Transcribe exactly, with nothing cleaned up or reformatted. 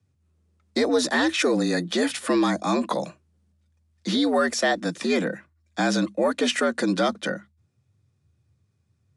It was actually a gift from my uncle. He works at the theater as an orchestra conductor.